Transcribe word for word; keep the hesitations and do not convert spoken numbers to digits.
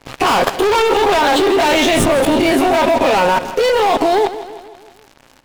Tak, tu mamy po kolanach, się wydaje, że jest po prostu, tu jest woda po kolana. W tym roku